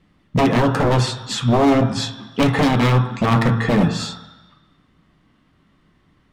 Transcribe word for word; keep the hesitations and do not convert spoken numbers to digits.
The alchemist's words echoed out like a curse.